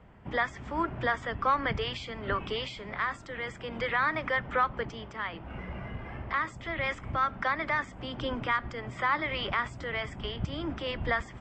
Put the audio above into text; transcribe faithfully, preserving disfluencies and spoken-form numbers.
plus food plus accommodation location asterisk Indiranagar property type asterisk pub Kannada speaking captain salary asterisk eighteen K plus